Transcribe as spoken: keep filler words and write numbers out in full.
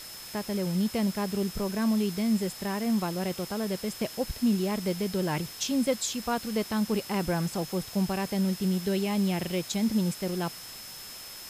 Statele Unite în cadrul programului de înzestrare în valoare totală de peste opt miliarde de dolari. cincizeci și patru de tancuri Abrams au fost cumpărate în ultimii doi ani, iar recent Ministerul